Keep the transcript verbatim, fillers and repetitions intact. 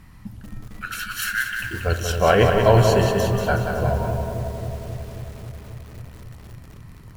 Über zwei Aussichtsplattformen.